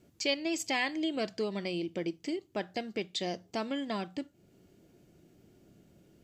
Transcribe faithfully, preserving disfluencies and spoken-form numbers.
Chennai Stanley மருத்துவமனையில் படித்து பட்டம் பெற்ற தமிழ்நாட்டு